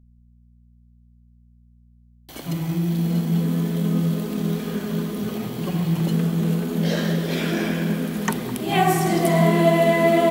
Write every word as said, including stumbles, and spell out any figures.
Yesterday